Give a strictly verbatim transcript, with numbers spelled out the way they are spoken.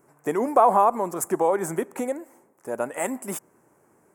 den Umbau haben unseres Gebäudes in Wipkingen, der dann endlich